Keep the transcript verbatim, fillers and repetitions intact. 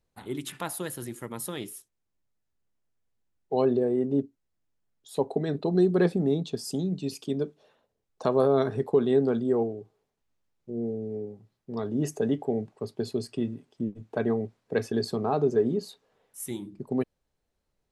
Ele te passou essas informações? Olha, ele só comentou meio brevemente, assim, disse que ainda estava recolhendo ali o, o- uma lista ali com, com as pessoas que, que estariam pré-selecionadas, é isso? Sim.